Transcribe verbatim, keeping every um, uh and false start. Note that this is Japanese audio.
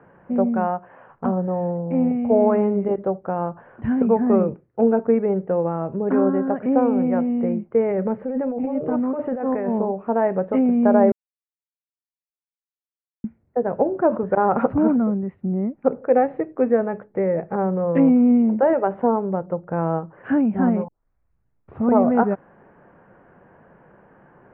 とか、えー、あのーえー、公園でとかすごく音楽イベントは無料でたくさんやっていて、えーまあ、それでも本当少しだけそう払えばちょっとしたライブ、えー、ただ音楽がそうなんですねクラシックじゃなくてあの、えー、例えばサンバとか、はいはい、そういうイメージ